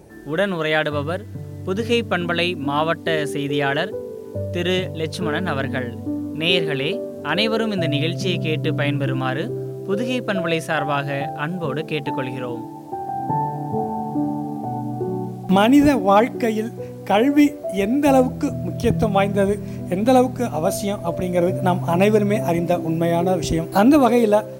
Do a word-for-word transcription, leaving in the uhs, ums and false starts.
உடன் உரையாடுபவர் புதுகை பண்பலை மாவட்ட செய்தியாளர் திரு லட்சுமணன் அவர்கள். நேயர்களே, அனைவரும் இந்த நிகழ்ச்சியை கேட்டு பயன்பெறுமாறு புதுகை பண்பலை சார்பாக அன்போடு கேட்டுக்கொள்கிறோம். மனித வாழ்க்கையில் கல்வி எந்த அளவுக்கு முக்கியத்துவம் வாய்ந்தது, எந்த அளவுக்கு அவசியம் அப்படிங்கிறது நாம் அனைவருமே அறிந்த உண்மையான விஷயம். அந்த வகையில்